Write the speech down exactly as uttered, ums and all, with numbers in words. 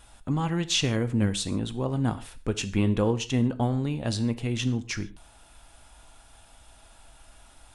A moderate share of nursing is well enough, but should be indulged in only as an occasional treat.